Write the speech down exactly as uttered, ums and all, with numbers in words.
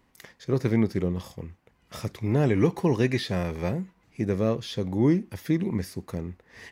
שלא תבינו אותי לא נכון. חתונה ללא כל רגש אהבה היא דבר שגוי, אפילו מסוכן.